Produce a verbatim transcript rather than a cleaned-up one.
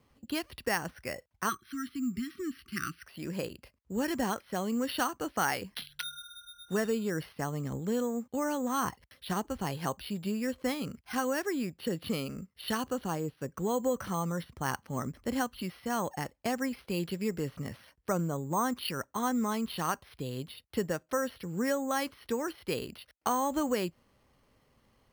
Gift basket. Outsourcing business tasks you hate. What about selling with Shopify? Whether you're selling a little or a lot, Shopify helps you do your thing, however you cha-ching. Shopify is the global commerce platform that helps you sell at every stage of your business. From the launch your online shop stage to the first real-life store stage, all the way